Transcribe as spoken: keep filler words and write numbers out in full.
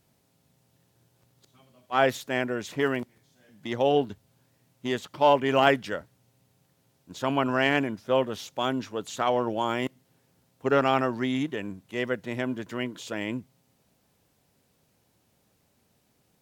Some of the bystanders hearing it said, "Behold, he is called Elijah." And someone ran and filled a sponge with sour wine, put it on a reed, and gave it to him to drink, saying,